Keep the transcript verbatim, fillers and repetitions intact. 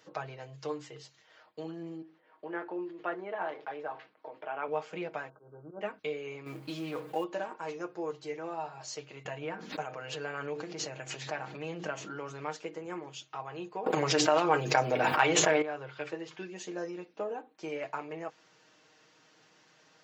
pálida. Entonces, un, una compañera ha ido a comprar agua fría para que bebiera eh, y otra ha ido por hielo a secretaría para ponérsela en la nuca y que se refrescara. Mientras los demás que teníamos abanico, hemos estado abanicándola. Ahí está que ha llegado el jefe de estudios y la directora, que han venido